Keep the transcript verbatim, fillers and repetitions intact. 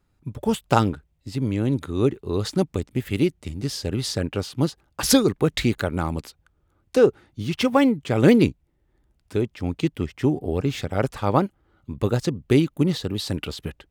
بہٕ گوس تنگ ز میٲنۍ گاڑۍ ٲس نہٕ پٔتمہ پھر تہنٛدس سروس سینٹرس منٛز اصل پٲٹھۍ ٹھیک کرنہٕ آمٕژ، تہٕ یہ چھےٚ وۄنۍ چلانٕے۔ تہٕ چونکہ تہۍ چھو اورے شرارت ہاوان، بہٕ گژھٕ بیٚیہ کنہ سروس سینٹرس پیٹھ۔